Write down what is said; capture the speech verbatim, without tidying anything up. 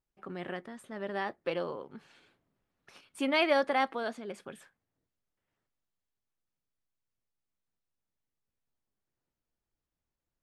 comer ratas, la verdad, pero si no hay de otra, puedo hacer el esfuerzo.